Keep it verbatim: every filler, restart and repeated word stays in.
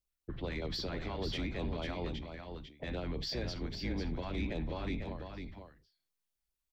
play of psychology and biology, and I'm obsessed with human body and body parts.